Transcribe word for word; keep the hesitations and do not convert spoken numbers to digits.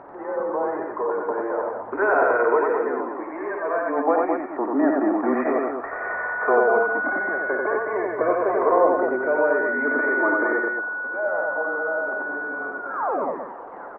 Да, Валерий, я на радио Борис, тут местный включил, что теперь просто громко Николай Ефремович.